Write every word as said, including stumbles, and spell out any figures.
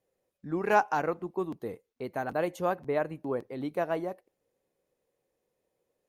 Lurra harrotuko dute, eta landaretxoak behar dituen elikagaiak